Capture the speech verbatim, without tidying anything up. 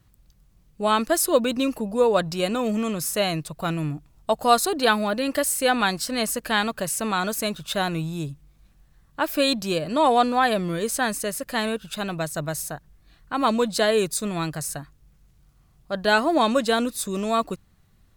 Wɔampɛ sɛ obedi nkoguo wɔ deɛ na ohunu no sɛ ntɔkwa no mu. Ɔkɔɔ so de ahoɔden kɛse mankyenee sekan no kɛse maa no san twitwaa no yiye. Afei deɛ na ɔwɔ no ayɛ mmerɛ esiane sɛ sekan no atwitwa no basabasa ama mogya ɛretu no ankasa. Ɔdaa hɔ ma mogya no tuu no akɔ